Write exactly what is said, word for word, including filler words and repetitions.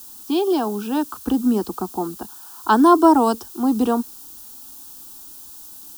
изделия уже к предмету какому-то. А наоборот, мы берем